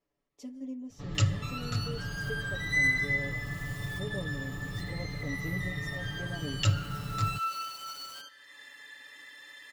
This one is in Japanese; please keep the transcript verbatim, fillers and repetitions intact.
ちゃなりますよね。本当にベースしてきちゃったんで、喉の内側とかも全然使ってない。